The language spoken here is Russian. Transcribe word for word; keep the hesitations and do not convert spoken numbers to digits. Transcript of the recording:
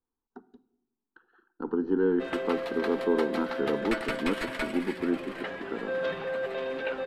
Определяющий фактор затора в нашей работе носит сугубо политический характер.